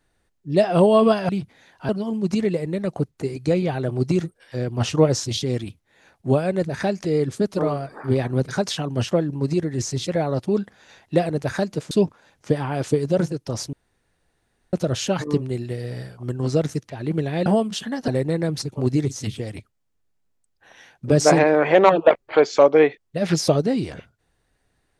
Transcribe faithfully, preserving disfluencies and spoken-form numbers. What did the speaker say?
لا هو بقى لي هنقول مديري لان انا كنت جاي على مدير آه، مشروع استشاري. وانا دخلت اه. الفتره، يعني ما دخلتش على المشروع المدير الاستشاري على طول. لا انا دخلت في في ع- في اداره التصميم. ترشحت مم. من ال- من وزاره التعليم العالي. هو مش هنقدر لان انا امسك مدير استشاري ده بس. ه- هنا ولا في السعودية؟ لا في السعوديه.